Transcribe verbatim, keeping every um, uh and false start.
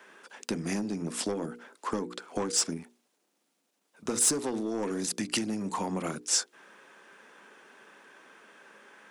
demanding the floor, croaked hoarsely. "The Civil War is beginning, comrades."